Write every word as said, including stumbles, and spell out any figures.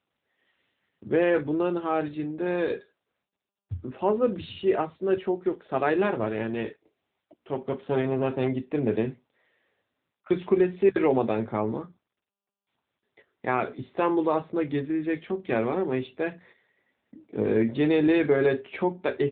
Ve bunların haricinde fazla bir şey aslında çok yok. Saraylar var yani. Topkapı Sarayı'na zaten gittim dedi. Kız Kulesi Roma'dan kalma. Ya İstanbul'da aslında gezilecek çok yer var ama işte e, geneli böyle çok da